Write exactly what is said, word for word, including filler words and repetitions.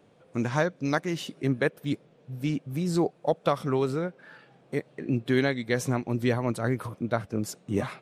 und halbnackig im Bett wie, wie, wie so Obdachlose einen Döner gegessen haben und wir haben uns angeguckt und dachten uns, ja,